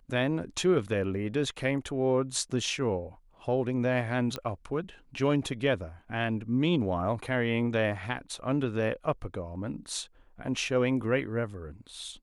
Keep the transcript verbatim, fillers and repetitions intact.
Then two of their leaders came towards the shore, holding their hands upward, joined together, and meanwhile carrying their hats under their upper garments, and showing great reverence.